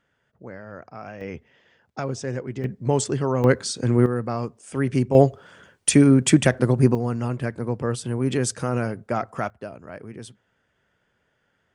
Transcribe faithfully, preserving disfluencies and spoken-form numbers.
where I I would say that we did mostly heroics, and we were about three people, two two technical people, one non-technical person, and we just kind of got crap done, right? We just